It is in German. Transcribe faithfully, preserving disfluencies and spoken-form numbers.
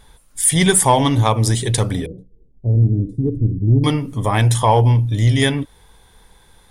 Viele Formen haben sich etabliert, ornamentiert mit Blumen, Weintrauben, Lilien